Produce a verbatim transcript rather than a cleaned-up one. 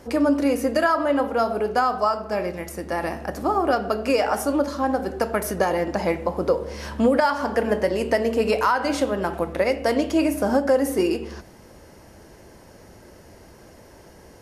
ಮುಖ್ಯಮಂತ್ರಿ ಸಿದ್ದರಾಮಯ್ಯನವರ ವಿರುದ್ಧ ವಾಗ್ದಾಳಿ ನಡೆಸಿದ್ದಾರೆ ಅಥವಾ ಅವರ ಬಗ್ಗೆ ಅಸಮಾಧಾನ ವ್ಯಕ್ತಪಡಿಸಿದ್ದಾರೆ ಅಂತ ಹೇಳಬಹುದು. ಮೂಡಾ ಹಗರಣದಲ್ಲಿ ತನಿಖೆಗೆ ಆದೇಶವನ್ನ ಕೊಟ್ಟರೆ ತನಿಖೆಗೆ ಸಹಕರಿಸಿ